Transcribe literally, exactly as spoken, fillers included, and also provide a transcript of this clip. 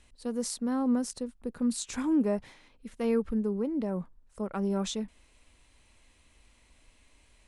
So the smell must have become stronger if they opened the window, thought Alyosha.